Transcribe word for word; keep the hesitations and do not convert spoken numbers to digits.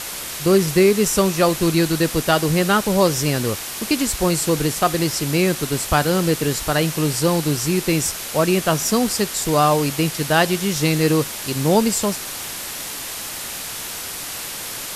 Dois deles são de autoria do deputado Renato Rosendo, o que dispõe sobre o estabelecimento dos parâmetros para a inclusão dos itens orientação sexual, identidade de gênero e nome social.